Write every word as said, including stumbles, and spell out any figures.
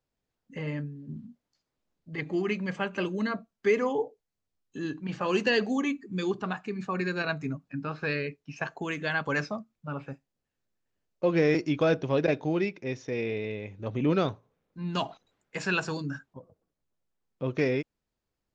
Eh, de Kubrick me falta alguna, pero l- mi favorita de Kubrick me gusta más que mi favorita de Tarantino. Entonces, quizás Kubrick gana por eso, no lo sé. Ok, ¿y cuál es tu favorita de Kubrick? ¿Es eh, dos mil uno? No, esa es la segunda. Ok.